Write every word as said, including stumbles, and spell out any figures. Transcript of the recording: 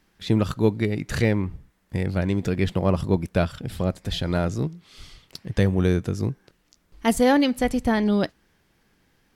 מבקשים לחגוג איתכם, ואני מתרגש נורא לחגוג איתך, אפרת, את השנה הזו, את היום הולדת הזו. אז היום נמצאת איתנו